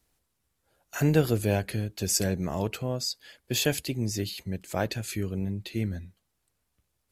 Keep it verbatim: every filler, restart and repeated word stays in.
Andere Werke desselben Autors beschäftigen sich mit weiterführenden Themen.